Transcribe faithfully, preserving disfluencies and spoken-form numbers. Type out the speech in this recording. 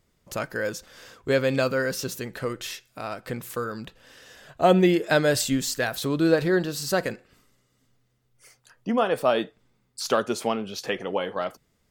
Tucker, as we have another assistant coach uh, confirmed on the M S U staff. So we'll do that here in just a second. Do you mind if I start this one and just take it away right after?